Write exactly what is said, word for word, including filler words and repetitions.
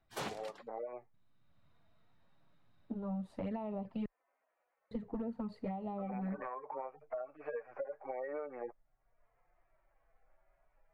No sé, la verdad es que yo círculo social, la verdad. No, no, no conoces tanto y se deshace con ellos y